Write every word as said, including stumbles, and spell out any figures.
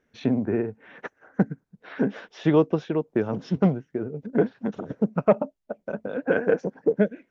死んで仕事しろっていう話なんですけど。